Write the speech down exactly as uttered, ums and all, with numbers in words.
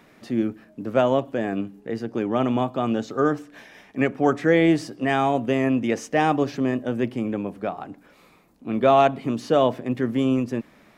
to develop and basically run amok on this earth. And it portrays now then the establishment of the kingdom of God, when God himself intervenes in